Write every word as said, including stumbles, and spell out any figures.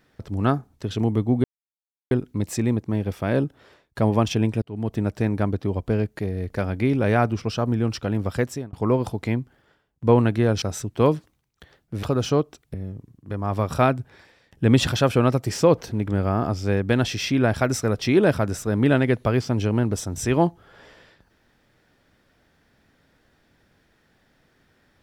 התמונה, תרשמו בגוגל, מצילים את מאיר רפאל, כמובן שלינק לתרומות תינתן גם בתיאור הפרק כרגיל, היעד הוא שלושה מיליון שקלים וחצי, אנחנו לא רחוקים, בואו נגיע על שעשו טוב, וחדשות במעבר חד, למי שחשב שעונת הטיסות נגמרה, אז בין השישי ל-אחד עשר לתשיעי ל-אחד עשרה, מילה נגד פריס סן ז'רמן בסן סירו,